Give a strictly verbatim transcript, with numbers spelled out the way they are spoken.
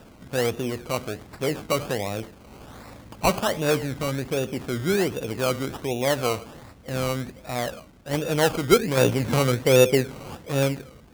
therapy with couples. They specialize. I've taught marriage and family therapy for years at a graduate school level, and uh, and, and also good marriage and family therapy. And